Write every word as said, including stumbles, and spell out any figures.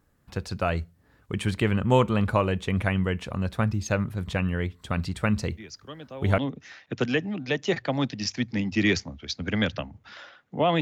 to today, which was given at Magdalen College in Cambridge on the twenty-seventh of January twenty twenty. Кроме того, это для, для тех, кому это действительно интересно. То есть, например, там, вам